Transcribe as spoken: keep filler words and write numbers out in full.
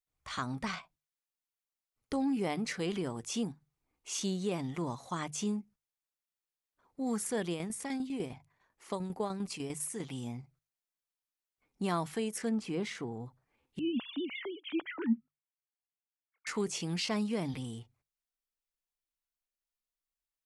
唐代。东园垂柳净，西砚落花金。雾色连三月，风光绝四林。鸟飞村绝暑，鱼戏水之春。初晴山院里，